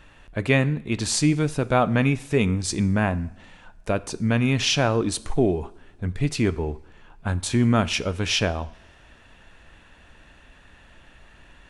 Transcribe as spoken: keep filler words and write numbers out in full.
Again, it deceiveth about many things in man, that many a shell is poor and pitiable, and too much of a shell.